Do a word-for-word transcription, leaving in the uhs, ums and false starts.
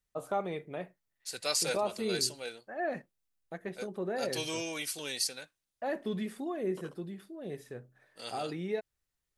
basicamente, né? Você tá certo, Então, Matheus, é isso assim, mesmo. é, a questão toda É é essa. tudo influência, né? É tudo influência, tudo influência. Aham. Ali.